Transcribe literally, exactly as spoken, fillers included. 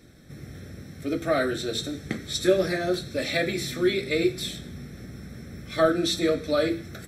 for the pry resistant. Still has the heavy three eighths hardened steel plate.